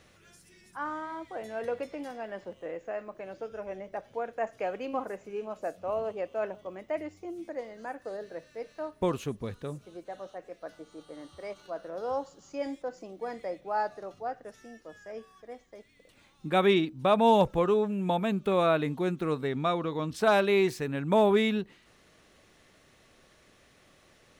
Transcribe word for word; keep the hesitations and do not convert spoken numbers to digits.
Ah, bueno, lo que tengan ganas ustedes. Sabemos que nosotros en estas puertas que abrimos recibimos a todos y a todos los comentarios, siempre en el marco del respeto. Por supuesto. Les invitamos a que participen en tres cuatro dos, uno cinco cuatro, cuatro cinco seis, tres seis tres. Gaby, vamos por un momento al encuentro de Mauro González en el móvil.